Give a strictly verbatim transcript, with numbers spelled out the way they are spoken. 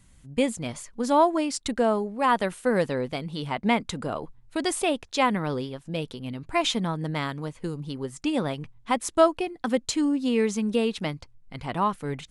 Business was always to go rather further than he had meant to go, for the sake generally of making an impression on the man with whom he was dealing, had spoken of a two years' engagement, and had offered